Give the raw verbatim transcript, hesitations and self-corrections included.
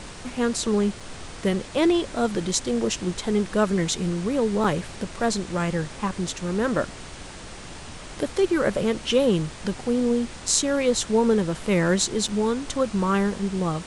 handsomely than any of the distinguished lieutenant governors in real life the present writer happens to remember. The figure of Aunt Jane, the queenly, serious woman of affairs, is one to admire and love.